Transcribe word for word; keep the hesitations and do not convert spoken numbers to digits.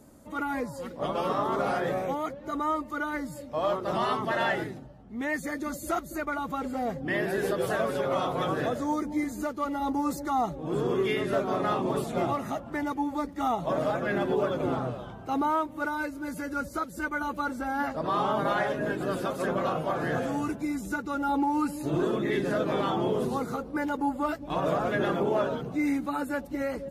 फराइज और तमाम फराइज और तमाम फराइज में से जो सबसे बड़ा फर्ज है में से सबसे बड़ा फर्ज है हुजूर की इज्जत और नामूस का हुजूर की इज्जत और नामूस का और खत्म नबूवत का और खत्म नबूवत का तमाम फराइज में से जो सबसे बड़ा फर्ज है तमाम फराइज में जो सबसे बड़ा फर्ज है हुजूर की इज्जत और नामूस हुजूर की इज्जत और नामूस और खत्म नबूवत और खत्म नबूवत की हिफाजत के